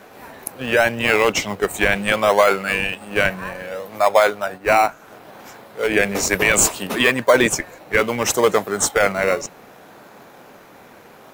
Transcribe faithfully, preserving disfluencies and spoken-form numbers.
Я не Родченков, я не Навальный, я не Навальная, я, я не Зеленский, я не политик. Я думаю, что в этом принципиальная разница.